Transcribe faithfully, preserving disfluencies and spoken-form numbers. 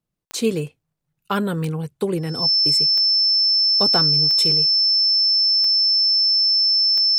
Chili, anna minulle tulinen oppisi. Ota minut, Chili.